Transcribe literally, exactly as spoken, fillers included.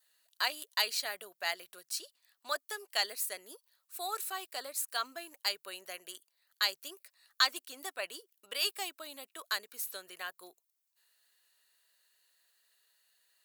I eyeshadow palette వచ్చి మొత్తం colours అన్ని ఫోర్ ఫైవ్ కలర్స్ కంబైన్ అయిపోయిందండి. ఐ థింక్ అది కింద పడి బ్రేక్ అయిపోయినట్టు అనిపిస్తోంది నాకు.